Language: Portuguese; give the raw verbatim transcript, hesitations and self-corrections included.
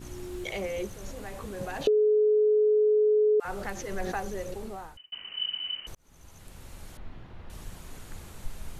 É, então você vai comer baixo. Lá no caso você vai fazer por lá.